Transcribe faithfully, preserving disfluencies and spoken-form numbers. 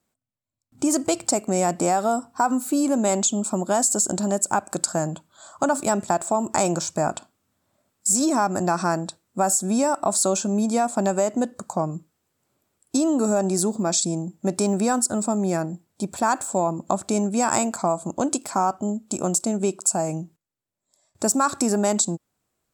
Diese Big-Tech-Milliardäre haben viele Menschen vom Rest des Internets abgetrennt und auf ihren Plattformen eingesperrt. Sie haben in der Hand, was wir auf Social Media von der Welt mitbekommen. Ihnen gehören die Suchmaschinen, mit denen wir uns informieren, die Plattformen, auf denen wir einkaufen und die Karten, die uns den Weg zeigen. Das macht diese Menschen